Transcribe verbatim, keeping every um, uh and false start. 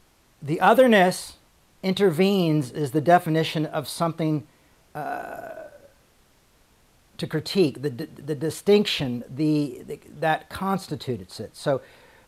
The otherness intervenes is the definition of something uh, to critique, the, the distinction the, the, that constitutes it. So